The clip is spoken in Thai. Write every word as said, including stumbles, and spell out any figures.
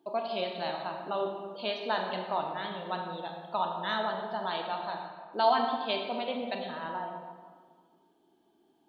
เราก็เทสแล้วค่ะเราเทสรันกันก่อนหน้านี้วันนี้แล้วก่อนหน้าวันที่จะไลฟ์แล้วค่ะแล้ววันที่เทสก็ไม่ได้มีปัญหาอะไร